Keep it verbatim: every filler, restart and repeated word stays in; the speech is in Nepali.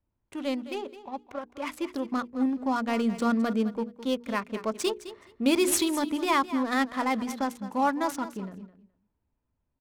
रेस्टुरेन्टले अप्रत्याशित रूपमा उनको अगाडि जन्मदिनको केक राखेपछि मेरी श्रीमतीले आफ्नो आँखालाई विश्वास गर्न सकिनन्।